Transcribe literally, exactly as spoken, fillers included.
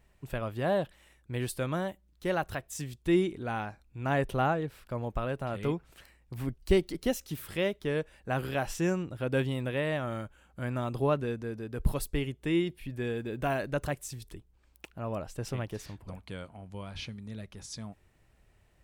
ferroviaire, mais justement, quelle attractivité la nightlife, comme on parlait tantôt, okay. vous, qu'est-ce qui ferait que la rue Racine redeviendrait un, un endroit de, de, de, de prospérité puis de, de, d'attractivité? Alors voilà, c'était ça okay. ma question pour Donc, euh, on va acheminer la question